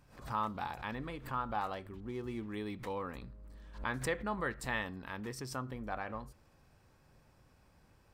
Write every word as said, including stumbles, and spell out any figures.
combat, and it made combat like really really boring. And tip number ten, and this is something that I don't